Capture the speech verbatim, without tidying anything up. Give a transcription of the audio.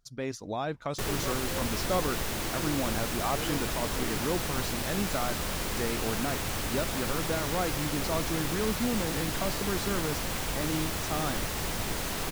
based live customer service from Discover. Everyone has the option to talk to a real person anytime, day or night. Yep, you heard that right. You can talk to a real human in customer service anytime.